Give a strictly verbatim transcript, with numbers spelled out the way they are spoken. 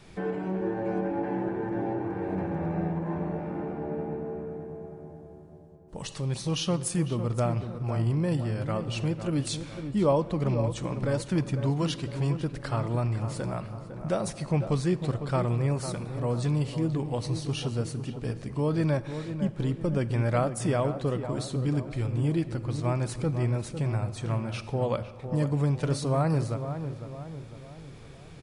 Poštovani slušalci, dobar dan. Moje ime je Radoš Mitrović i u Autogramu ću vam predstaviti duvački kvintet Carla Nielsena. Danski kompozitor Carl Nielsen rođen je hiljadu osamsto šezdeset pete. godine i pripada generaciji autora koji su bili pioniri takozvane skandinavske nacionalne škole. Njegovo interesovanje za